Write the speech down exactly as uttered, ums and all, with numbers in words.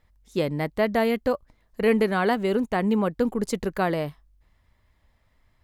என்னத்த டயட்டோ, ரெண்டு நாளா வெறும் தண்ணி மட்டும் குடிச்சிட்டு இருக்காளே.